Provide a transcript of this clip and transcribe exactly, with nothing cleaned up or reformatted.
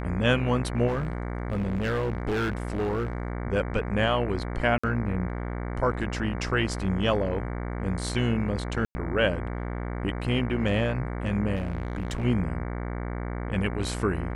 and then once more on the narrow, bared floor that but now was patterned in parquetry traced in yellow, and soon must turn to red, it came to man and man between them, and it was free.